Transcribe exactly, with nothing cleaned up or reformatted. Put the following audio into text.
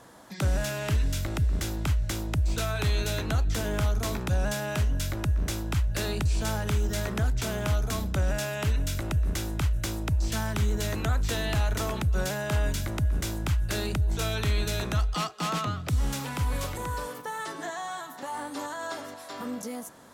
Salí de noche a romper, ey, salí de noche a romper, salí de noche a romper, ey, salí de no uh, uh. Bad love, bad love, I'm just